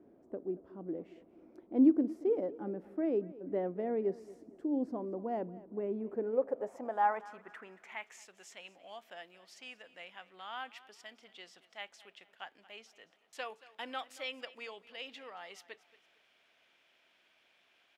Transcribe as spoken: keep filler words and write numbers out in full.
that we publish. And you can see it, I'm afraid. There are various tools on the web where you can look at the similarity between texts of the same author, and you'll see that they have large percentages of text which are cut and pasted. So I'm not saying that we all plagiarize, but